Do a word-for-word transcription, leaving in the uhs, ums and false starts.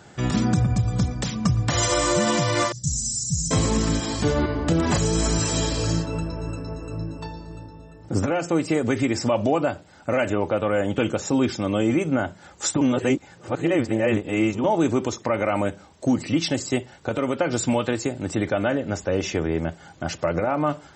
Здравствуйте, в эфире «Свобода», радио, которое не только слышно, но и видно. В студии новый выпуск программы «Культ личности», который вы также смотрите на телеканале «Настоящее время». Наша программа